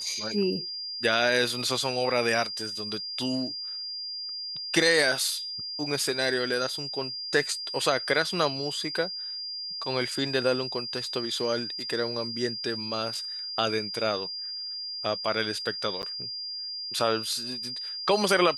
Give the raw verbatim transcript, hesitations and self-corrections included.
Like, Sí, ya es, esas son obras de artes donde tú creas un escenario, le das un contexto, o sea, creas una música con el fin de darle un contexto visual y crear un ambiente más adentrado, ah, para el espectador. O sea, s- ¿cómo sería la